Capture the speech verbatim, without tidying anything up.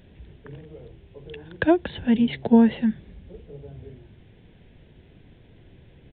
как сварить кофе